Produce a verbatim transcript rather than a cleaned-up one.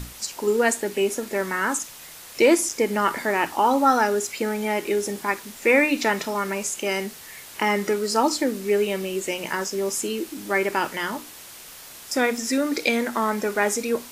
glue as the base of their mask. This did not hurt at all while I was peeling it. It was in fact very gentle on my skin, and the results are really amazing, as you'll see right about now. So I've zoomed in on the residue